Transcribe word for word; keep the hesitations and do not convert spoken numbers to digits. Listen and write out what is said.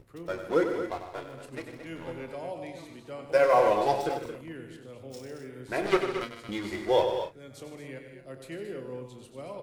Like working back then. We can do, but it all needs to be done. There are a lot of years. That whole area is many of them usually work. And so many arterial roads as well.